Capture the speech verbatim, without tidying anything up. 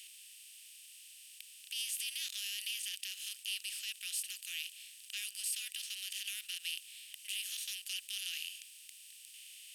পিছদিনা অয়নে জাতাভক এই বিষয়ে প্ৰশ্ন কৰে আৰু গোচৰটো সমাধানৰ বাবে দৃঢ় সংকল্প লয়।